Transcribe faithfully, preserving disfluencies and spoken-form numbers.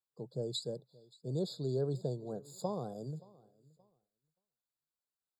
case that initially everything went fine,